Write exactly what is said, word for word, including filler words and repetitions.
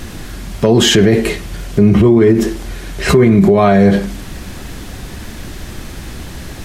Bolshevik, yng nghlwyd, llwyn gwair.